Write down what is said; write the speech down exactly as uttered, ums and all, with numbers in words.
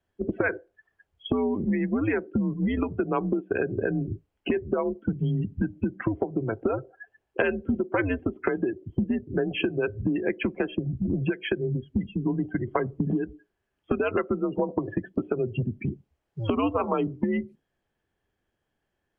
percent. So we really have to relook the numbers and, and get down to the, the, the truth of the matter. And to the Prime Minister's credit, he did mention that the actual cash injection in his speech is only twenty-five billion. So that represents one point six percent of G D P. So those are my big